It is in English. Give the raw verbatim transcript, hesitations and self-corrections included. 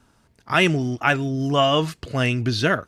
I am I love playing Berserk.